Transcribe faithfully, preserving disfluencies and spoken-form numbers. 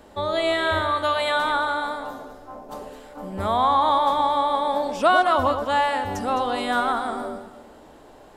Rien de rien, non, je ne regrette rien.